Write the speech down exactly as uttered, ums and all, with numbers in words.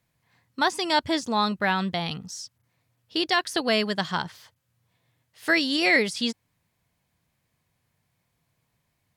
mussing up his long brown bangs. He ducks away with a huff. For years, he's